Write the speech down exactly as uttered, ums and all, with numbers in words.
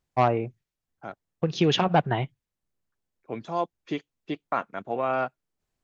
พลอยครับคุณคิวชอบแบบไหนผมชอบพริกพริกปั่นนะเพราะว่า